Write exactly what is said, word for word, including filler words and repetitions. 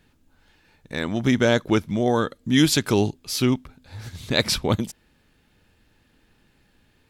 And we'll be back with more musical soup next Wednesday.